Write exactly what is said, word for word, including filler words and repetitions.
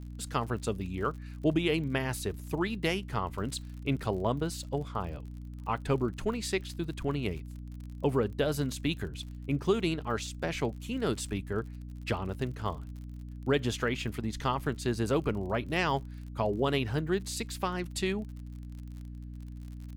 conference of the year will be a massive three-day conference in Columbus, Ohio, October twenty-sixth through the twenty-eighth. Over a dozen speakers, including our special keynote speaker, Jonathan Cahn. Registration for these conferences is open right now. Call one eight hundred, six five two,